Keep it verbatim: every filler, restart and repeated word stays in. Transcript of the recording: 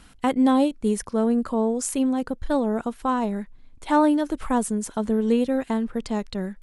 At night, these glowing coals seem like a pillar of fire, telling of the presence of their leader and protector.